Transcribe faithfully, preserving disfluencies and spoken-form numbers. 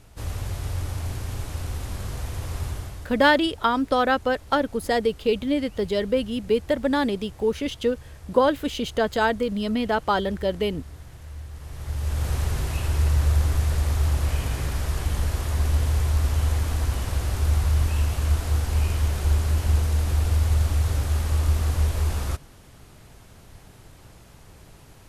खढारी आमतौरा पर हर कुसै दे खेढने दे तजरबे गी बेह्तर बनाने दी कोशश च गोल्फ शिश्टाचार दे नियमें दा पालन करदे न।